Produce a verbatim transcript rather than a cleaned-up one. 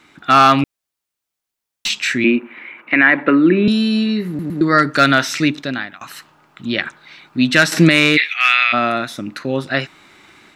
Um, tree, and I believe we were gonna sleep the night off. Yeah, we just made uh some tools. I